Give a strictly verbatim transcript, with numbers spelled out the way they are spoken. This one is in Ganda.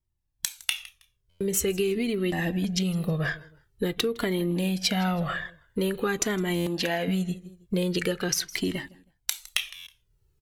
Emisege ebiri bwe abijingoba natuuka ne neekyawa ne nkwata amayinja abiri ne njigakasukira.